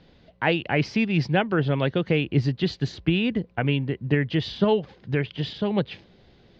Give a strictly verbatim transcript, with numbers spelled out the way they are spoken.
I, I see these numbers and I'm like, okay, is it just the speed? I mean, they're just so there's just so much